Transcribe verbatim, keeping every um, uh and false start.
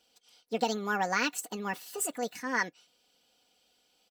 You're getting more relaxed and more physically calm.